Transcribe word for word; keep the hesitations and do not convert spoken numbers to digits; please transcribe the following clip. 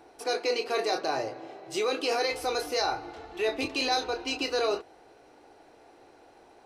करके निखर जाता है। जीवन की हर एक समस्या ट्रैफिक की लाल बत्ती की तरह